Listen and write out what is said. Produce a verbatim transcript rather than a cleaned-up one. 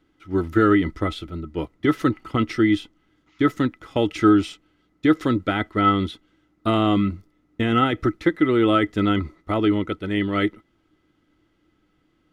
were very impressive in the book. Different countries, different cultures, different backgrounds. Um, and I particularly liked, and I probably won't get the name right,